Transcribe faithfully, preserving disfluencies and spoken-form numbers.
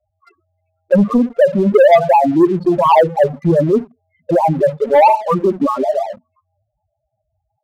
Im Krieg verdiente er seinen Lebensunterhalt als Pianist in einem Restaurant und Signalerer.